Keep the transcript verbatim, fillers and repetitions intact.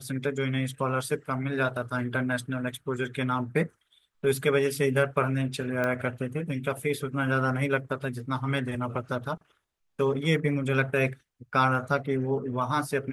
Percentage जो इन्हें scholarship का मिल जाता था इंटरनेशनल एक्सपोजर के नाम पे, तो इसके वजह से इधर पढ़ने चले जाया करते थे। तो इनका फीस उतना ज़्यादा नहीं लगता था जितना हमें देना पड़ता था। तो ये भी मुझे लगता है एक कारण था कि वो वहाँ से अपने